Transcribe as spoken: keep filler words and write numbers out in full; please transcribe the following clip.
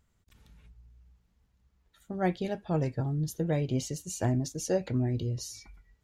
For regular polygons, the radius is the same as the circumradius.